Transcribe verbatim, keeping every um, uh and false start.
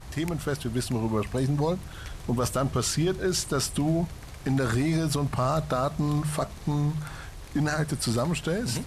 themenfest, wir wissen, worüber wir sprechen wollen. Und was dann passiert ist, dass du in der Regel so ein paar Daten, Fakten, Inhalte zusammenstellst. Mhm.